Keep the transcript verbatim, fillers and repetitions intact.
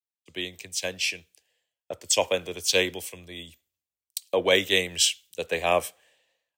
to be in contention at the top end of the table from the away games that they have.